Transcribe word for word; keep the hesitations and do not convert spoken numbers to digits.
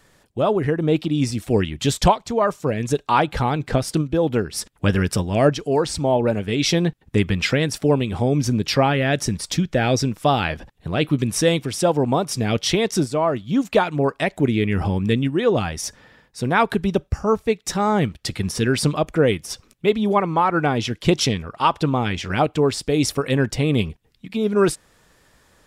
Well, we're here to make it easy for you. Just talk to our friends at Icon Custom Builders. Whether it's a large or small renovation, they've been transforming homes in the Triad since two thousand five. And like we've been saying for several months now, chances are you've got more equity in your home than you realize. So now could be the perfect time to consider some upgrades. Maybe you want to modernize your kitchen or optimize your outdoor space for entertaining. You can even... Res-